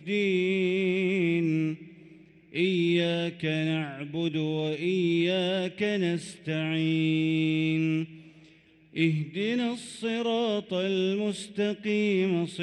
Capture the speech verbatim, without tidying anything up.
الدين إياك نعبد وإياك نستعين اهدنا الصراط المستقيم